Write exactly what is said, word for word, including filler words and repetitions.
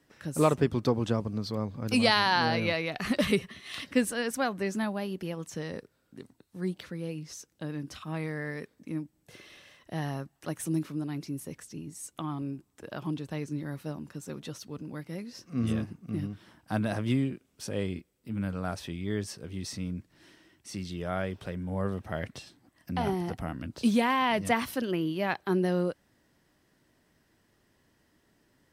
Cause a lot of people double jobbing as well. I yeah, yeah, yeah, yeah. Because as well, there's no way you'd be able to recreate an entire, you know, uh, like something from the nineteen sixties on a hundred thousand euro film, because it just wouldn't work out. Mm-hmm. Yeah, mm-hmm. yeah. And have you, say, even in the last few years, have you seen C G I play more of a part in that uh, department? Yeah, yeah, definitely. Yeah, and though.